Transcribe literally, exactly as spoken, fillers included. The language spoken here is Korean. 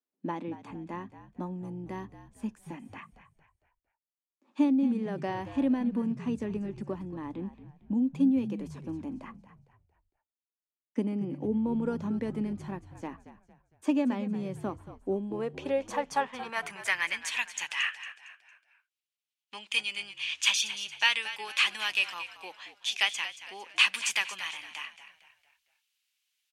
말을 탄다, 먹는다, 섹스한다. 헨리 밀러가 헤르만 본 카이절링을 두고 한 말은 몽테뉴에게도 적용된다. 그는 온몸으로 덤벼드는 철학자, 책의 말미에서 온몸의 피를 철철 흘리며 등장하는 철학자다. 몽테뉴는 자신이 빠르고 단호하게 걷고 키가 작고 다부지다고 말한다.